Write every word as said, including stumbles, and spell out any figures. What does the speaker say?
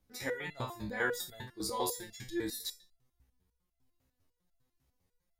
criterion of embarrassment was also introduced.